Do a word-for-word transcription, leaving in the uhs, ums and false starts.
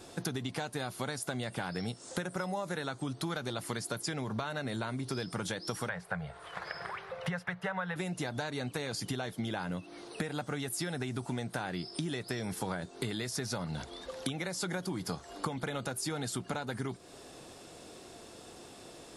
dedicate a Forestami Academy per promuovere la cultura della forestazione urbana nell'ambito del progetto Forestami. Ti aspettiamo agli eventi a Darianteo City Life Milano per la proiezione dei documentari Il été en forêt e Les Saisons. Ingresso gratuito, con prenotazione su Prada Group.